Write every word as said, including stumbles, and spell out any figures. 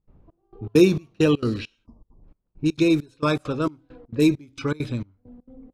baby killers. He gave his life for them. They betrayed him.